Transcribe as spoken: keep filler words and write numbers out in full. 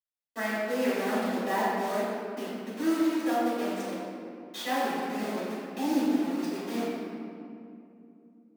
Frank flew around to the backboard and threw himself against it, shouting for anyone to win.